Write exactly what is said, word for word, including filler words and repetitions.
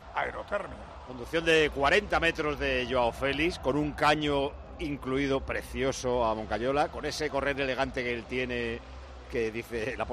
aerotermia. Conducción de cuarenta metros de Joao Félix, con un caño incluido precioso a Moncayola, con ese correr elegante que él tiene, que dice la